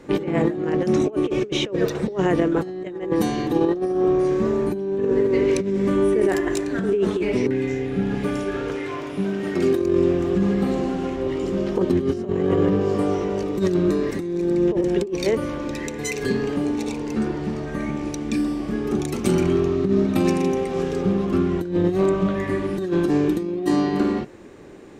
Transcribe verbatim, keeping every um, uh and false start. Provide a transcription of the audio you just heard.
مع هاد الخوا كيف مشاو الخوا هذا ما قدامنا سرع ليكي ونقصو هذا فوق بنيهات